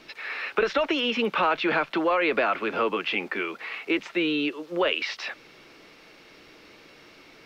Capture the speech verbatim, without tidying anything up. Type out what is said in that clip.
But it's not the eating part you have to worry about with Hobotchinku. It's the waste.